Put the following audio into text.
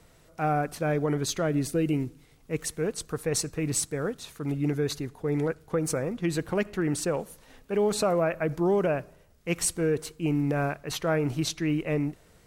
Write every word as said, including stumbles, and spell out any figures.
Uh, today, one of Australia's leading experts, Professor Peter Sperrit from the University of Queen- Queensland, who's a collector himself, but also a, a broader expert in uh, Australian history and